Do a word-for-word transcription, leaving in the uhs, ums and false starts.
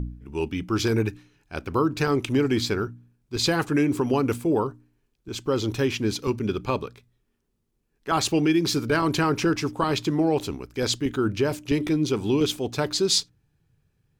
It will be presented at the Birdtown Community Center this afternoon from one to four. This presentation is open to the public. Gospel meetings at the Downtown Church of Christ in Morrilton with guest speaker Jeff Jenkins of Louisville, Texas.